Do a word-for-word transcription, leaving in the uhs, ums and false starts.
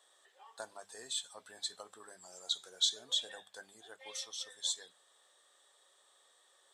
Tanmateix, el principal problema de les operacions era obtenir recursos suficients.